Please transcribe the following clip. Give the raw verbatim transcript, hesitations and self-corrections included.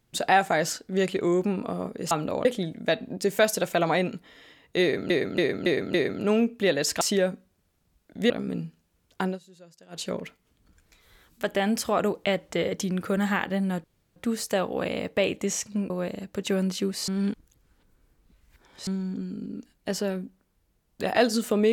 så er jeg faktisk virkelig åben og sammen over virkelig, hvad det første, der falder mig ind. Øh, øh, øh, øh, øh, nogen bliver lidt skræmt, siger virkelig, men andre synes også, det er ret sjovt. Hvordan tror du, at øh, dine kunder har det, når du står øh, bag disken og, øh, på Joe and the Juice? Mm. Mm. Altså, jeg har altid fået